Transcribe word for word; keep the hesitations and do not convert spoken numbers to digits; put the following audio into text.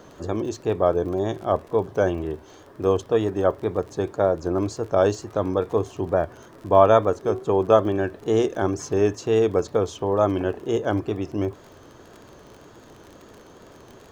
हम इसके बारे में आपको बताएंगे। दोस्तों, यदि आपके बच्चे का जन्म सत्ताईस सितंबर को सुबह बारह बजकर चौदह मिनट ए एम से छः बजकर सोलह मिनट ए एम के बीच में